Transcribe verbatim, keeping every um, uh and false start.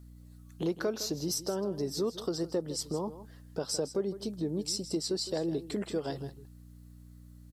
L'école se distingue des autres établissements par sa politique de mixité sociale et culturelle.